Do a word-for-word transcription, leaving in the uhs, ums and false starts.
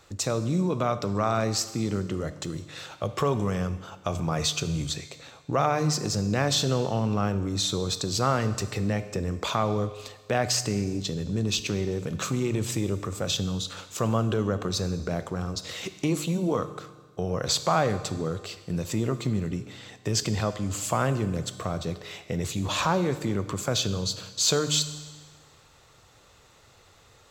to tell you about the Rise Theater Directory, a program of Maestro Music. Rise is a national online resource designed to connect and empower backstage and administrative and creative theater professionals from underrepresented backgrounds. If you work or aspire to work in the theater community, this can help you find your next project. And if you hire theater professionals, search